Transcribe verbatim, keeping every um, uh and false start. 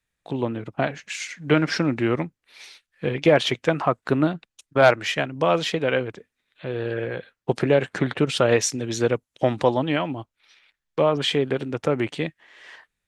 kullanıyorum. Ha, dönüp şunu diyorum. E, gerçekten hakkını vermiş. Yani bazı şeyler evet e, popüler kültür sayesinde bizlere pompalanıyor ama bazı şeylerin de tabii ki